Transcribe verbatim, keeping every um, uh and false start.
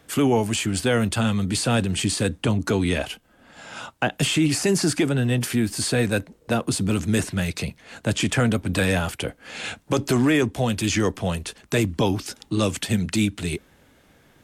flew over. She was there in time, and beside him she said, "Don't go yet." Uh, she since has given an interview to say that that was a bit of myth-making, that she turned up a day after. But the real point is your point. They both loved him deeply.